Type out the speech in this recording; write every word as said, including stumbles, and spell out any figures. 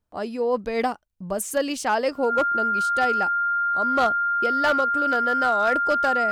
ಅಯ್ಯೋ ಬೇಡ, ಬಸ್ಸಲ್ಲಿ ಶಾಲೆಗ್ ಹೋಗೋಕ್ ನಂಗಿಷ್ಟ ಇಲ್ಲ. ಅಮ್ಮ, ಎಲ್ಲ ಮಕ್ಳು ನನ್ನನ್ನ ಆಡ್ಕೊತಾರೆ.